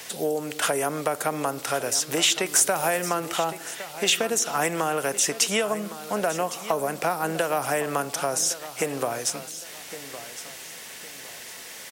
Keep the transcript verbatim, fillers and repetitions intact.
Om Trayambakam Mantra das wichtigste Heilmantra. Ich werde es einmal rezitieren und dann noch auf ein paar andere Heilmantras hinweisen.